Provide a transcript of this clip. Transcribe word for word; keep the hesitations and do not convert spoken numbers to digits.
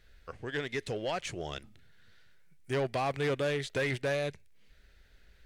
We're going to get to watch one. The old Bob Neal days, Dave's dad.